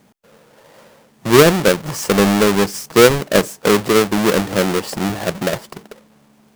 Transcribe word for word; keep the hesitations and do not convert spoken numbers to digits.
Remember, the cylinder was still as ogilvy and Henderson had left it.